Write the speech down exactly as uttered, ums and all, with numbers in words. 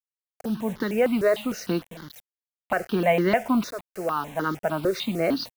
comportaria diversos segles, perquè la idea conceptual de l'emperador xinès